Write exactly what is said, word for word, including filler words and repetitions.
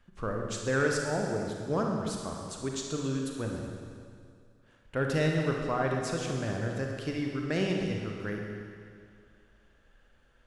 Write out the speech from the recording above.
approach, there is always one response which deludes women. D'Artagnan replied in such a manner that Kitty remained in her great